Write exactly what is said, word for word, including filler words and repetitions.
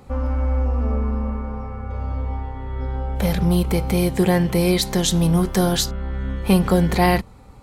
Permítete durante estos minutos encontrar